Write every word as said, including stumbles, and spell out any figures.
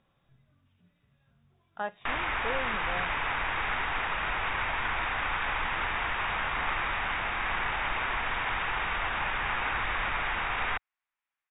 афин тнв